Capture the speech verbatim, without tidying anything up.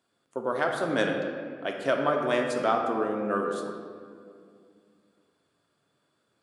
For perhaps a minute, I kept my glance about the room nervously.